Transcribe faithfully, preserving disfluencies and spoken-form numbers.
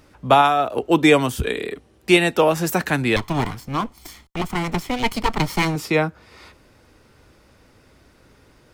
va, o digamos, eh, tiene todas estas candidaturas, ¿no? La fragmentación le quita presencia